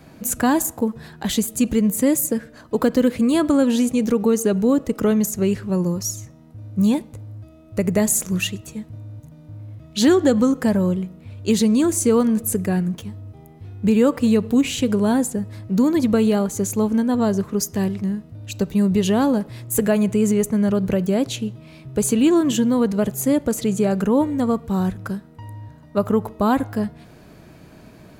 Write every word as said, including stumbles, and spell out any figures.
Сказку о шести принцессах, у которых не было в жизни другой заботы, кроме своих волос. Нет? Тогда слушайте. Жил да был король, и женился он на цыганке. Берег ее пуще глаза, дунуть боялся, словно на вазу хрустальную. Чтоб не убежала, цыгане-то известный народ бродячий, поселил он жену во дворце посреди огромного парка. Вокруг парка